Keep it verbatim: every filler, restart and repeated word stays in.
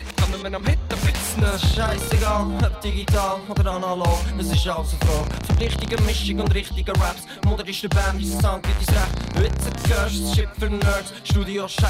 Kommen wir am Hit, dann flitzen. Scheißegal, ob digital oder analog, es ist alles eine Frage von richtiger Mischung und richtiger Raps. Modernische Band, dieser Sound gibt uns recht. Witze, Curse, Shit für Nerds, Studio Scheiß.